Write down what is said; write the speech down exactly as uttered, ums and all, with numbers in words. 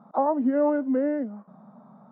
I'm here with me.